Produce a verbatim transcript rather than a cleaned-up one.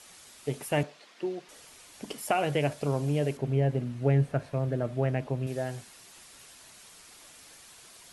Exacto. ¿Tú, tú qué sabes de gastronomía, de comida, del buen sazón, de la buena comida?